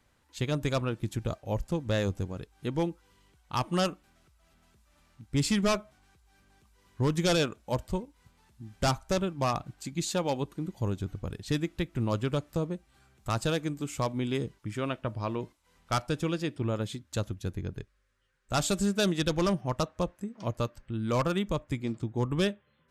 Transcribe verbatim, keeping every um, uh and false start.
সেখান থেকে আপনার কিছুটা অর্থ ব্যয় হতে পারে এবং আপনার বেশিরভাগ রোজগারের অর্থ ডাক্তারের বা চিকিৎসা বাবদ কিন্তু খরচ হতে পারে, সেই দিকটা একটু নজর রাখতে হবে। তাছাড়া কিন্তু সব মিলিয়ে ভীষণ একটা ভালো কাটতে চলেছে এই তুলা রাশির জাতক জাতিকাদের। তার সাথে সাথে আমি যেটা বললাম, হঠাৎ প্রাপ্তি অর্থাৎ লটারি প্রাপ্তি কিন্তু ঘটবে